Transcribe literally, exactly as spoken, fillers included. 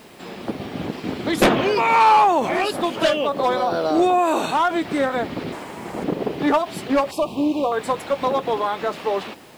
Wow! Scontento toivoa! Wow! Hävitiere! Ich hab's, ich hab's auf Google, jetzt hat's grad noch ein paar Warngas geflossen.